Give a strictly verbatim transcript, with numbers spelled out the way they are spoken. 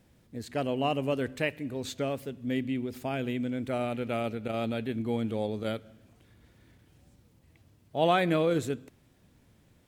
It's got a lot of other technical stuff that may be with Philemon and da-da-da-da-da, and I didn't go into all of that. All I know is that